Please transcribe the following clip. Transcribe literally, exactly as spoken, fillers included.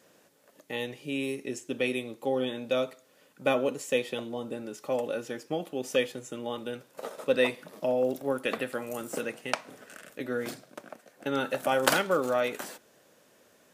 and he is debating with Gordon and Duck about what the station in London is called, as there's multiple stations in London, but they all work at different ones, so they can't agree. And uh, if I remember right,